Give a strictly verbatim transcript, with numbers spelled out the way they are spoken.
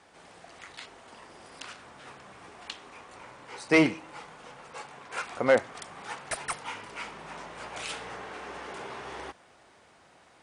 Steve, come here.